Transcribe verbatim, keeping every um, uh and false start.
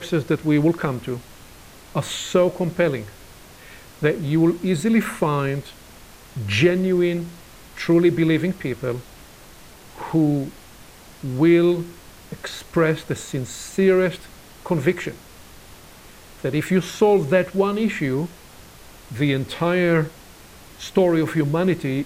that we will come to are so compelling that you will easily find genuine, truly believing people who will express the sincerest conviction that if you solve that one issue, the entire story of humanity